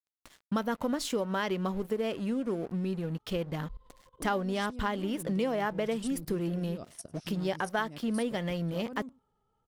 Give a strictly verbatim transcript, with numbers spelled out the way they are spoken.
Mathako macio mari mahuthire euro milioni kenda. Tauni ya Palace niyo ya mbere history-ini gukinyia athaki maiganaine